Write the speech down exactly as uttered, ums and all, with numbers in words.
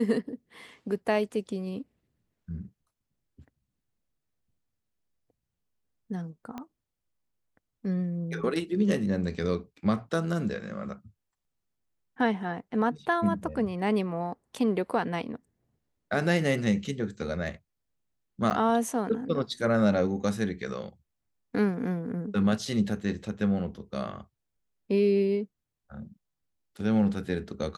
具体的にうん。なんか、うーん。俺イルミナティなんだけど、末端なんだよね、まだ。はいはい。え末端いいんだよね。は特に何も権力はないの？あ、ないないない、権力とかない。まあ、ああー、そうちょっとのなんだ。力なら動かせるけど、うんうんうん。街に建てる建物とか、ええうん建物建てるとか、